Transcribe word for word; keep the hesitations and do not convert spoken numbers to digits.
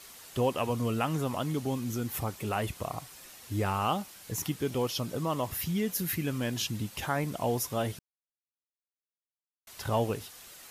dort aber nur langsam angebunden sind, vergleichbar. Ja, es gibt in Deutschland immer noch viel zu viele Menschen, die kein ausreichend traurig.